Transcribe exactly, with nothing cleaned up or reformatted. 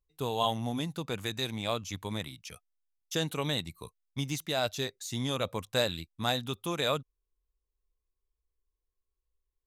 Ha un momento per vedermi oggi pomeriggio. Centro medico. Mi dispiace, signora Portelli, ma il dottore oggi...